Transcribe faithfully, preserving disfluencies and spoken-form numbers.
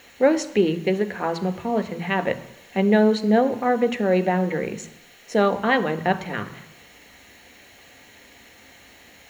Roast beef is a cosmopolitan habit and knows no arbitrary boundaries, so I went uptown.